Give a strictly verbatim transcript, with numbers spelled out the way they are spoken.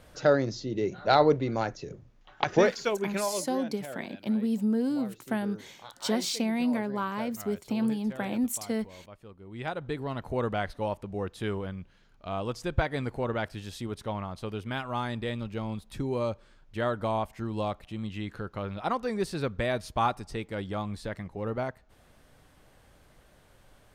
Terry and C D. That would be my two. I think so. We can all agree so different, and right? We've moved from just sharing our lives with family and friends to. I feel good. We had a big run of quarterbacks go off the board too, and uh, let's dip back in the quarterbacks to just see what's going on. So there's Matt Ryan, Daniel Jones, Tua, Jared Goff, Drew Luck, Jimmy G, Kirk Cousins. I don't think this is a bad spot to take a young second quarterback.